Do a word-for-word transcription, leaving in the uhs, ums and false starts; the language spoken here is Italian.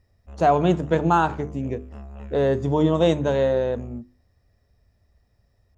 Cioè, ovviamente per marketing eh, ti vogliono vendere mh,